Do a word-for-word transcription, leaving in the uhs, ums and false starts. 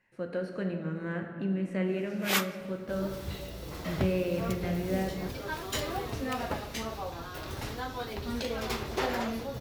fotos con mi mamá y me salieron varias fotos de, de Navidad.